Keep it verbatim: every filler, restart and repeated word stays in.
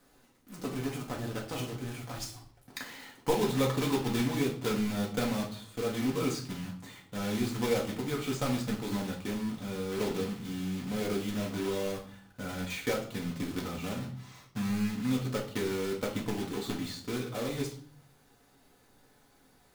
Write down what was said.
Dobry wieczór panie redaktorze, dobry wieczór państwu. Powód, dla którego podejmuję ten temat w Radiu Lubelskim jest dwojaki. Po pierwsze, sam jestem poznaniakiem, rodem i moja rodzina była świadkiem tych wydarzeń. No to takie, taki powód osobisty, ale jest